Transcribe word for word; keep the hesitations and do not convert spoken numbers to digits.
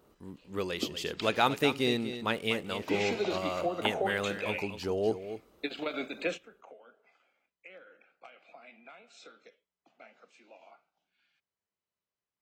relationship. Like I'm thinking my aunt and uncle, uh, Aunt Marilyn, Uncle Joel. Is whether the district court erred by applying Ninth Circuit bankruptcy law